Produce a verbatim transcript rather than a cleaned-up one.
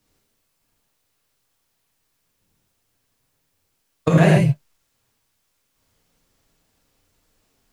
Ở đây